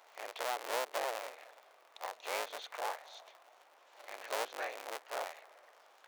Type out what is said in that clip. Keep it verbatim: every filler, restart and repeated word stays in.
and to admit the name of Jesus Christ, in whose name we pray.